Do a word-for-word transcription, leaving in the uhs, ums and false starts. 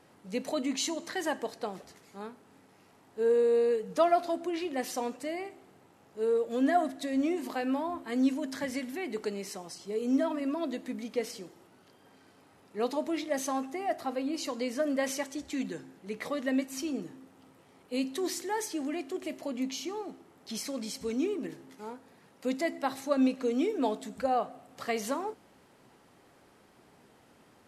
des productions très importantes. Hein. Euh, dans l'anthropologie de la santé, euh, on a obtenu vraiment un niveau très élevé de connaissances. Il y a énormément de publications. L'anthropologie de la santé a travaillé sur des zones d'incertitude, les creux de la médecine. Et tout cela, si vous voulez, toutes les productions qui sont disponibles, hein, peut-être parfois méconnues, mais en tout cas présentes,